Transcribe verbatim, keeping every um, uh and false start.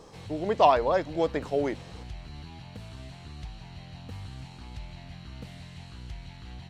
กูก็ไม่ต่อยเว้ยกูกลัวติดโควิด